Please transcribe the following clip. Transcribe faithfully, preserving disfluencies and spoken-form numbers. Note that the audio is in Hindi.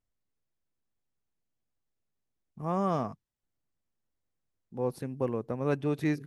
हाँ, बहुत सिंपल होता है, मतलब जो चीज़